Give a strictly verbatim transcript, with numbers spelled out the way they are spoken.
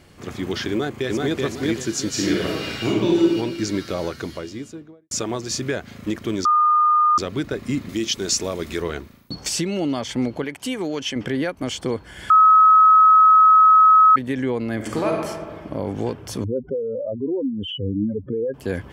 Его ширина пять метров тридцать сантиметров. Выполнен он из металла. Композиция говорит сама за себя. Никто не забыто, и вечная слава героям. Всему нашему коллективу очень приятно, что определенный вклад вот в это огромнейшее мероприятие.